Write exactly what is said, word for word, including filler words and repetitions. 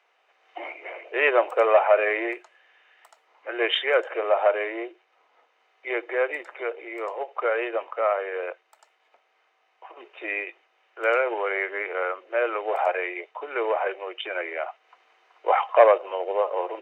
ciidanka la xareeyay maleeshiyaadka la xareeyay iyo gaadiidka iyo hubka ciidanka ee runtii lala wareegay meel lagu xareeyay kulli waxay muujinayaan wax qalad muuqda oo